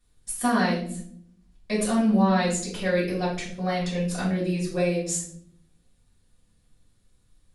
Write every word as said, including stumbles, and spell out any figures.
Besides, it's unwise to carry electric lanterns under these waves.